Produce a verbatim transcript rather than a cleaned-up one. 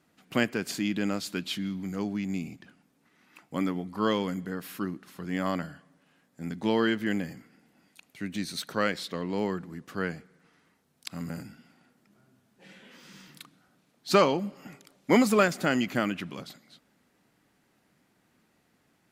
Plant that seed in us that you know we need, one that will grow and bear fruit for the honor and the glory of your name. Through Jesus Christ, our Lord, we pray. Amen. So, when was the last time you counted your blessings?